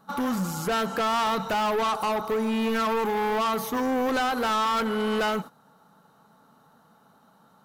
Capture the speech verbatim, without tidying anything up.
الزكاة وأطيعوا الرسول لعلكم